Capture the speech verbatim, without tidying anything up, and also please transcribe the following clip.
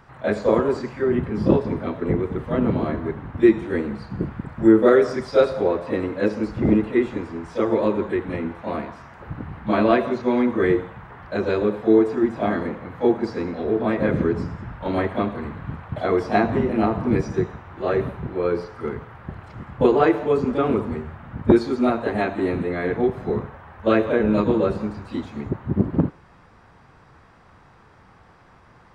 I started a security consulting company with a friend of mine with big dreams. We were very successful obtaining Essence Communications and several other big-name clients. My life was going great as I looked forward to retirement and focusing all my efforts on my company. I was happy and optimistic. Life was good. But life wasn't done with me. This was not the happy ending I had hoped for. Life had another lesson to teach me.